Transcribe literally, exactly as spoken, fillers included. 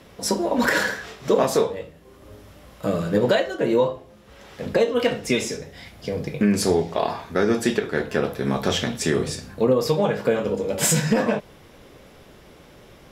そこはまあどうでしょうね。うん、でもガイドだから弱ガイドのキャラ強いですよね、基本的に。うん、そうか。ガイドついてるキャラってまあ確かに強いですよね。俺はそこまで深読んだことなかったです